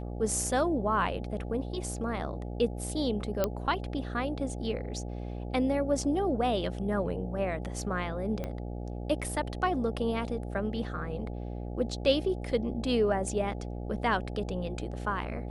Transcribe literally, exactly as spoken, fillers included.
was so wide that when he smiled, it seemed to go quite behind his ears, and there was no way of knowing where the smile ended, except by looking at it from behind, which Davy couldn't do as yet without getting into the fire.